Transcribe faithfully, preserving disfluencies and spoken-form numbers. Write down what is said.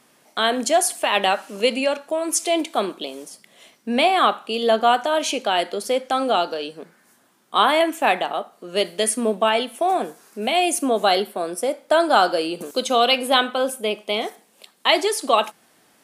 I'm just fed up with your constant complaints. मैं आपकी लगातार शिकायतों से तंग आ गई हूँ. I am fed up with this mobile phone. मैं इस मोबाइल फ़ोन से तंग आ गई हूँ. कुछ और एग्जाम्पल्स देखते हैं. I just got